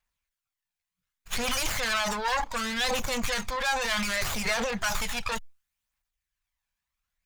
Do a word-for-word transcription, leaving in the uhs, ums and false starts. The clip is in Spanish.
Phillips se graduó con una licenciatura de la Universidad del Pacífico